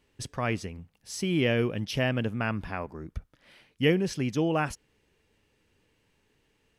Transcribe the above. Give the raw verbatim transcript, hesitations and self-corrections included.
Prizing, C E O and chairman of Manpower Group. Jonas leads all aspects